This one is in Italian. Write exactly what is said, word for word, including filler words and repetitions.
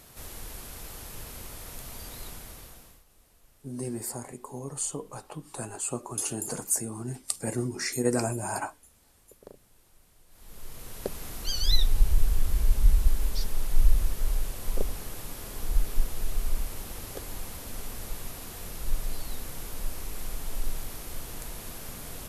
Deve far ricorso a tutta la sua concentrazione per non uscire dalla gara.